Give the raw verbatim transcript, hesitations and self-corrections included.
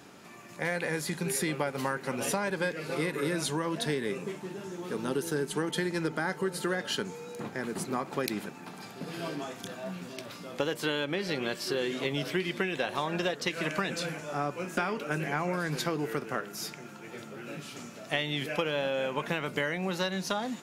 And as you can see by the mark on the side of it, it is rotating. You'll notice that it's rotating in the backwards direction, and it's not quite even. But that's uh, amazing. That's uh, and you three D printed that. How long did that take you to print? Uh, about an hour in total for the parts. And you've put a, what kind of a bearing was that inside?